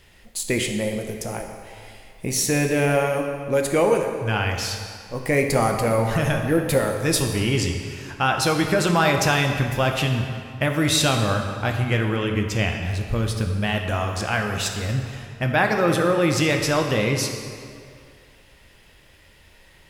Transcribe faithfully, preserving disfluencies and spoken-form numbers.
station name at the time. He said, uh, let's go with it. Nice. Okay, Tonto, your turn. This will be easy. Uh, so because of my Italian complexion, every summer I can get a really good tan, as opposed to Mad Dog's Irish skin. And back in those early Z X L days,